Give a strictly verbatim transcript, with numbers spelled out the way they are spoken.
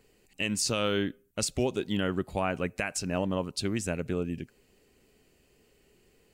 And so a sport that, you know, required, like, that's an element of it too, is that ability to